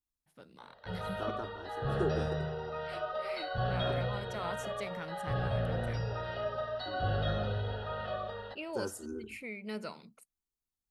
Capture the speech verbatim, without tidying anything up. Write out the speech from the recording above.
粉嘛，高蛋白粉。然后叫我要吃健康餐啊，就这样。因为我是去那种